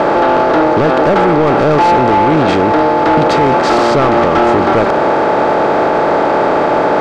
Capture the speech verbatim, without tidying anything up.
Like everyone else in the region, he takes samba for breakfast.